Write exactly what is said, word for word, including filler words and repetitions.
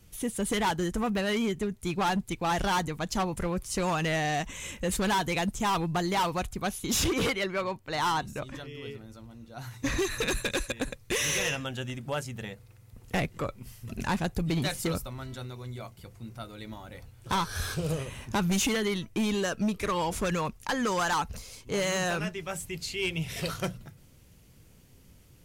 stessa serata ho detto vabbè, venite tutti quanti qua in radio, facciamo promozione, eh, suonate, cantiamo, balliamo, porti pasticcini, è il mio compleanno. Sì, già due se me ne sono mangiati. Michele ne ha mangiati quasi tre. Ecco, hai fatto benissimo. Adesso lo sto mangiando con gli occhi, ho puntato le more. Ah, avvicinate il, il microfono. Allora, eh, i pasticcini.